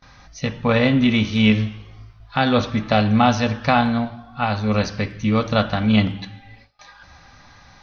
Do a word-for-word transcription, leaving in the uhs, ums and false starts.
se pueden dirigir al hospital más cercano a su respectivo tratamiento.